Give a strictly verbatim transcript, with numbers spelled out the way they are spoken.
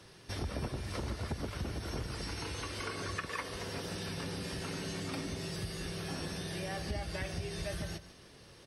यहाँ से आप गाड़ी चेंज कर सकते हैं।